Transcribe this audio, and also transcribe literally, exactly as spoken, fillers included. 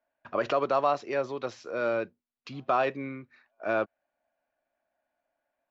Aber ich glaube, da war es eher so, dass, äh, die beiden, äh